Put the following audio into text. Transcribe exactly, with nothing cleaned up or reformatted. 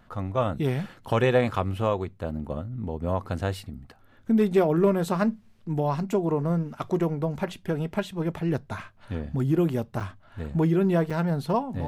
건 예. 거래량이 감소하고 있다는 건 뭐 명확한 사실입니다. 근데 이제 언론에서 한 뭐 한쪽으로는 압구정동 팔십 평이 팔십억에 팔렸다. 예. 뭐 일억이었다. 네. 뭐 이런 이야기 하면서 네.